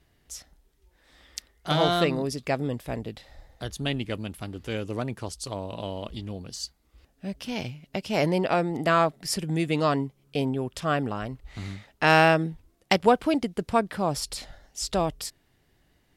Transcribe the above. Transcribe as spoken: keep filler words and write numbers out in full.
The whole um, thing, or is it government funded? It's mainly government funded. The the running costs are, are enormous. Okay, okay. And then um, now sort of moving on in your timeline, mm-hmm. um, at what point did the podcast start